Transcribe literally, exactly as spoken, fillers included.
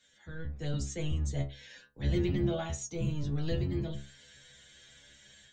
Heard those sayings that we're living in the last days, we're living in the